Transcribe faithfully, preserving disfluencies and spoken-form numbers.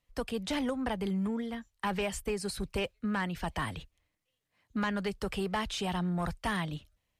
che già l'ombra del nulla avea steso su te mani fatali. M'hanno detto che i baci eran mortali